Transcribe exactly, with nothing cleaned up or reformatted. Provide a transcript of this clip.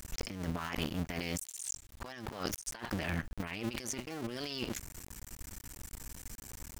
in the body that is quote unquote stuck there, right? Because if you're really